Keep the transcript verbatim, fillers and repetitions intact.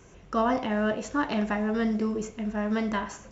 got one error it's not environment do it's environment does